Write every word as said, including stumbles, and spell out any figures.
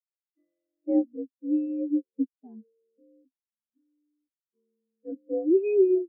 Eu preciso escutar. Eu sou isso.